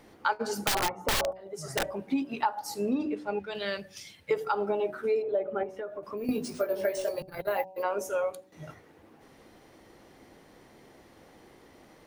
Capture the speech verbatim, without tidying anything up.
I'm just by myself, and this is like completely up to me if I'm gonna if I'm gonna create like myself a community for the first time in my life, you know. So. Yeah.